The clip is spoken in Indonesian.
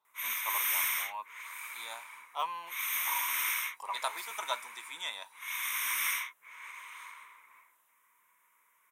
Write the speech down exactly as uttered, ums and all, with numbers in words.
installer gamut. Iya. Um, kurang. Eh, tapi itu tergantung T V-nya ya.